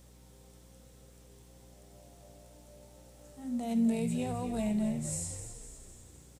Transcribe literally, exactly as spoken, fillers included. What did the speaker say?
And then move your awareness